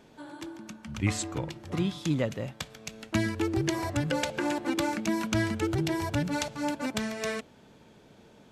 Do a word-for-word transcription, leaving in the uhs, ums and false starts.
Disko. tri hiljade.